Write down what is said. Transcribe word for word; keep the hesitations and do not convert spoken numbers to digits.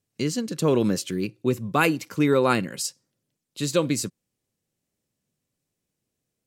isn't a total mystery with bite clear aligners. Just don't be surprised.